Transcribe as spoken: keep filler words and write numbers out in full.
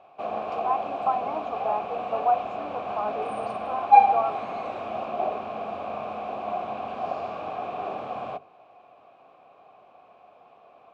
Lacking financial backing, the White Freedom Party was currently dormant.